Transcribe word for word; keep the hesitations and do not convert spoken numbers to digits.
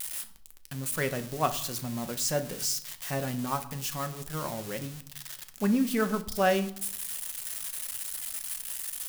I'm afraid I blushed as my mother said this. Had I not been charmed with her already? When you hear her play,